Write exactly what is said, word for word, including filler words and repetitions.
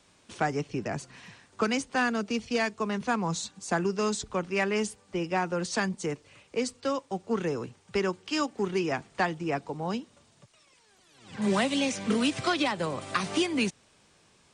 fallecidas. Con esta noticia comenzamos. Saludos cordiales de Gádor Sánchez. Esto ocurre hoy. ¿Pero qué ocurría tal día como hoy? Muebles Ruiz Collado, haciendo